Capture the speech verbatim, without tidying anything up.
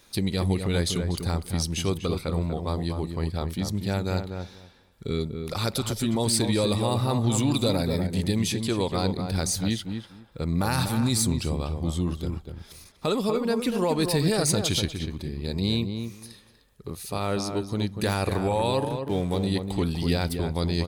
که میگن حکم رئیس جمهور تنفیذ میشد، بالاخره اون موقع هم یه حکمی تنفیذ میکردن. حتی تو فیلم ها و سریال ها هم حضور دارن، یعنی دیده میشه که واقعا این تصویر محو نیست اونجا و حضور داره. حالا میخوام ببینم که رابطه اصلا چه شکلی بوده. یعنی فرض بکنید دربار به عنوان یک کلیت، به عنوان یک